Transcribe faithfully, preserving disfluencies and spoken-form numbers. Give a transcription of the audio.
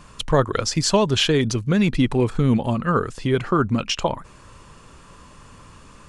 progress, he saw the shades of many people of whom on earth he had heard much talk.